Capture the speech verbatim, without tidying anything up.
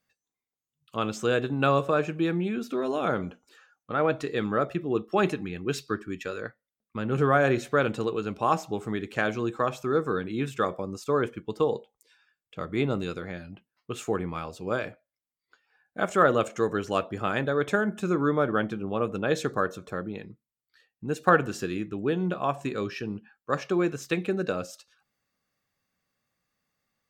Honestly, I didn't know if I should be amused or alarmed. When I went to Imra, people would point at me and whisper to each other. My notoriety spread until it was impossible for me to casually cross the river and eavesdrop on the stories people told. Tarbeen, on the other hand, was forty miles away. After I left Drover's lot behind, I returned to the room I'd rented in one of the nicer parts of Tarbeen. In this part of the city, the wind off the ocean brushed away the stink and the dust,